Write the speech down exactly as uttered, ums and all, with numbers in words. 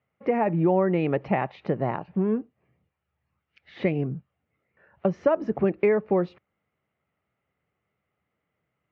to have your name attached to that. Hmm? Shame. A subsequent Air Force